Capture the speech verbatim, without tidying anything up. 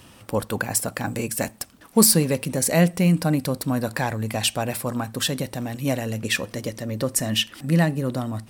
portugál szakán végzett. Hosszú évekig az Eltén tanított, majd a Károli Gáspár Református Egyetemen, jelenleg is ott egyetemi docens, világirodalmat,